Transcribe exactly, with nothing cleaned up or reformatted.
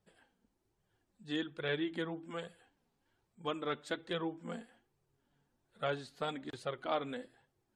jail प्रहरी के रूप में, वन रक्षक के रूप में राजस्थान की सरकार ने